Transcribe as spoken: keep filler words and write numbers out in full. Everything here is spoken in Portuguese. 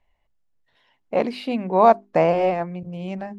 Ele xingou até a menina.